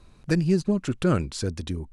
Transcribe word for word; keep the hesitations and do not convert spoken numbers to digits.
"Then he has not returned," said the Duke.